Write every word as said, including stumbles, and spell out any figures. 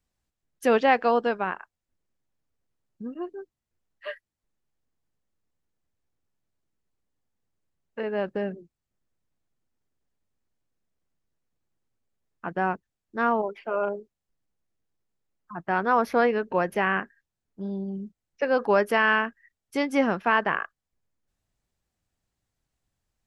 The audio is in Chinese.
九寨沟对吧？对的，对的。好的，那我说，好的，那我说一个国家，嗯，这个国家经济很发达。